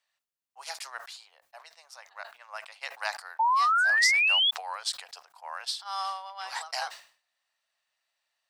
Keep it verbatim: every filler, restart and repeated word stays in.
we have to repeat it. Everything's like, re- you know, like a hit record. Yes. I always say, don't bore us, get to the chorus. Oh, I you love ha- that.